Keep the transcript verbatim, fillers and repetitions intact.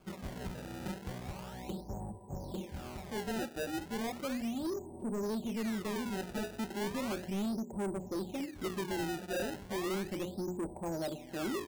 To the legitimate day that first conclusion or community conversation, this is an infer and learn for the future of Colorado Springs.